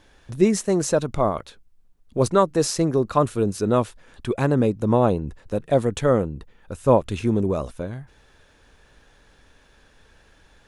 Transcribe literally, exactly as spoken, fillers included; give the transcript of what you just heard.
These things set apart, was not this single confidence enough to animate the mind that ever turned a thought to human welfare?